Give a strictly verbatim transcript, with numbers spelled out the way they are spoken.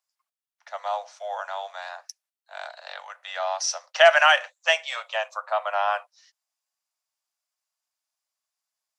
come out four and oh, man. Uh, it would be awesome. Kevin, I thank you again for coming on.